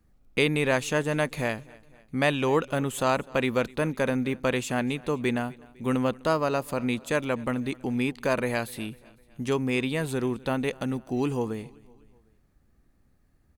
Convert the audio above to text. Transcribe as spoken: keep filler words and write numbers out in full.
ਇਹ ਨਿਰਾਸ਼ਾਜਨਕ ਹੈ। ਮੈਂ ਲੋੜ ਅਨੁਸਾਰ ਪਰਿਵਰਤਨ ਕਰਨ ਦੀ ਪਰੇਸ਼ਾਨੀ ਤੋਂ ਬਿਨਾਂ ਗੁਣਵੱਤਾ ਵਾਲਾ ਫਰਨੀਚਰ ਲੱਭਣ ਦੀ ਉਮੀਦ ਕਰ ਰਿਹਾ ਸੀ ਜੋ ਮੇਰੀਆਂ ਜ਼ਰੂਰਤਾਂ ਦੇ ਅਨੁਕੂਲ ਹੋਵੇ।